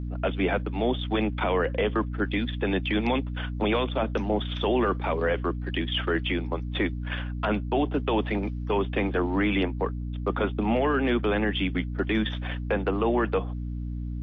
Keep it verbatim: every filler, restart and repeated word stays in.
as we had the most wind power ever produced in a June month, and we also had the most solar power ever produced for a June month too. And both of those, thing, those things are really important, because the more renewable energy we produce, then the lower the